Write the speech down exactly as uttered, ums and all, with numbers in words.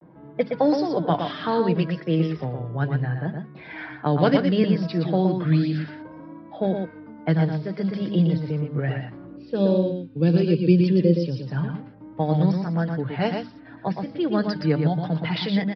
It's also about how we make space for one another, uh, what it means to hold grief, hope, and uncertainty in the same breath. So, whether you've been through this yourself, or know someone who has, or simply want to be a more compassionate